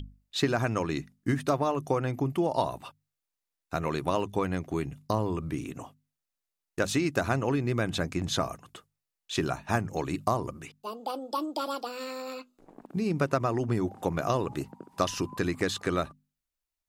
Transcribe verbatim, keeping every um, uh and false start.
sillä hän oli yhtä valkoinen kuin tuo Aava. Hän oli valkoinen kuin albiino. Ja siitä hän oli nimensäkin saanut, sillä hän oli Albi. Niinpä tämä lumiukkomme Albi tassutteli keskellä